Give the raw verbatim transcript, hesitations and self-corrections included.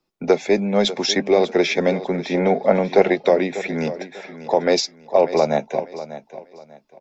De fet, no és possible el creixement continu en un territori finit, com és el planeta.